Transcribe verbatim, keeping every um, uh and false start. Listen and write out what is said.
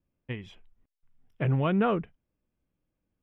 And one note.